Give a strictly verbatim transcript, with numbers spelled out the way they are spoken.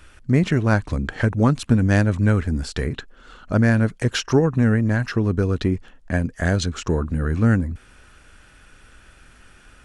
Major Lackland had once been a man of note in the state, a man of extraordinary natural ability and as extraordinary learning.